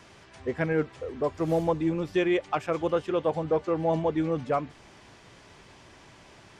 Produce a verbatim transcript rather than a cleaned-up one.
এখানে ডক্টর মোহাম্মদ ইউনূসেরই আসার কথা ছিল, তখন ডক্টর মোহাম্মদ ইউনূস জান